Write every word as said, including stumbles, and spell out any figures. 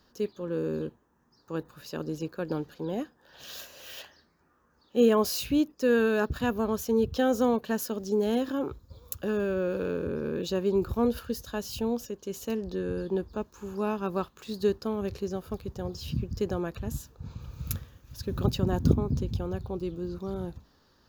tu sais, pour, le, pour être professeur des écoles dans le primaire. Et ensuite, euh, après avoir enseigné quinze ans en classe ordinaire, euh, j'avais une grande frustration, c'était celle de ne pas pouvoir avoir plus de temps avec les enfants qui étaient en difficulté dans ma classe. Parce que quand il y en a trente et qu'il y en a qui ont des besoins